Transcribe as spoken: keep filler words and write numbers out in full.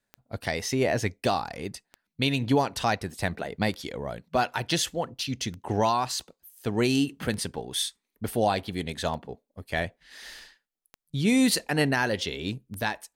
Okay, see it as a guide, meaning you aren't tied to the template. Make it your own. But I just want you to grasp three principles before I give you an example, okay? Use an analogy that